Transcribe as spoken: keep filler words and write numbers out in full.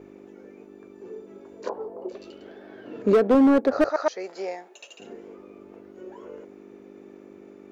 Я думаю, это хорошая идея.